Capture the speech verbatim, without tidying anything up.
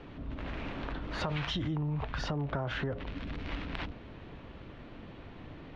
Samthih in ka sam kaa hriah.